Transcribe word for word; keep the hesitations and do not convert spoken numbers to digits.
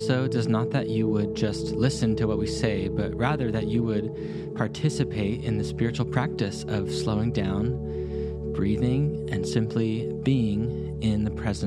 So does not that you would just listen to what we say, but rather that you would participate in the spiritual practice of slowing down, breathing, and simply being in the presence